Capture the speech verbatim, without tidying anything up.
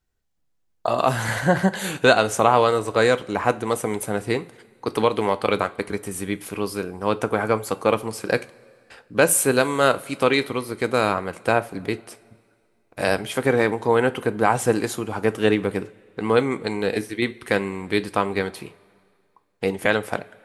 اه. لا انا الصراحه وانا صغير لحد مثلا من سنتين كنت برضو معترض عن فكره الزبيب في الرز، ان هو تاكل حاجه مسكره في نص الاكل. بس لما في طريقه رز كده عملتها في البيت، آه، مش فاكر هي مكوناته كانت بالعسل الاسود وحاجات غريبه كده. المهم ان الزبيب كان بيدي طعم جامد فيه، يعني فعلا فرق.